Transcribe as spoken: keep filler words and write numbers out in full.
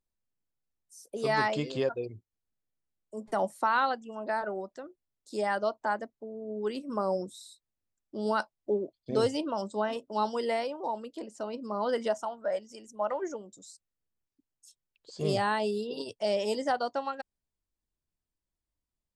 E Sobre o que aí, que é daí? então, fala de uma garota que é adotada por irmãos. Uma, o, dois Sim. irmãos, uma, uma mulher e um homem, que eles são irmãos, eles já são velhos e eles moram juntos. E Sim. aí, é, eles adotam uma